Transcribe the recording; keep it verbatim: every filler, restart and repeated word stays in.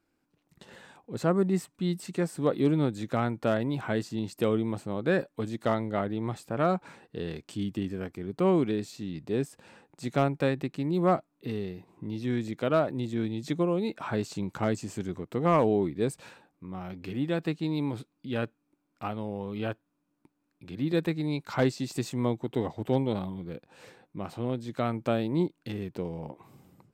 おしゃべりスピーチキャスは夜の時間帯に配信しておりますので、お時間がありましたら、えー、聞いていただけると嬉しいです。時間帯的には、えー、にじゅうじからにじゅうにじ頃に配信開始することが多いです。まあゲリラ的にもやあのやゲリラ的に開始してしまうことがほとんどなので、まあその時間帯にえっと